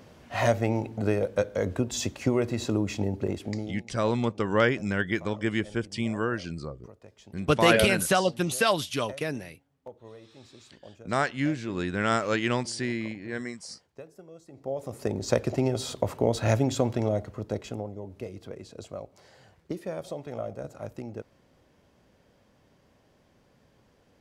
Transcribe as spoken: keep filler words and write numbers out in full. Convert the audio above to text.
having the, a, a good security solution in place. You tell them what the right, and they're get, they'll give you fifteen versions of it. But they can't minutes. sell it themselves, Joe, can they? Not usually. They're not like, you don't see, I mean. That's the most important thing. Second thing is, of course, having something like a protection on your gateways as well. If you have something like that, I think that